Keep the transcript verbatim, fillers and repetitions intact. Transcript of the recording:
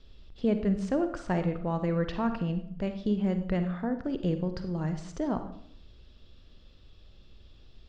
He had been so excited while they were talking that he had been hardly able to lie still.